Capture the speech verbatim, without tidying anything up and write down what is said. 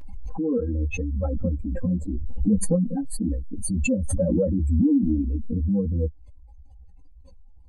poorer nation by twenty twenty, with some estimates that suggest that what is really needed is more than a